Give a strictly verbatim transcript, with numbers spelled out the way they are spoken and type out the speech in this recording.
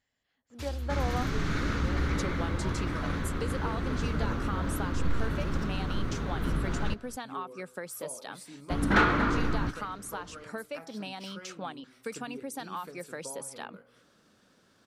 Сбер, здорово. To one two two codes. Visit oliveandjune.com slash perfectmanny20 for twenty percent off your first system. That's oliveandjune.com slash perfectmanny20 for twenty percent off your first system.